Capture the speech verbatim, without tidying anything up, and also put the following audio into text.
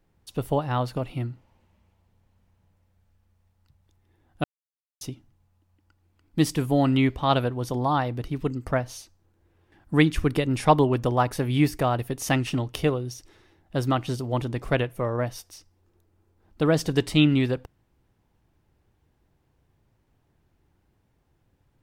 before ours got him. Mister Vaughn knew part of it was a lie, but he wouldn't press. Reach would get in trouble with the likes of Youth Guard if it sanctioned killers, as much as it wanted the credit for arrests. The rest of the team knew that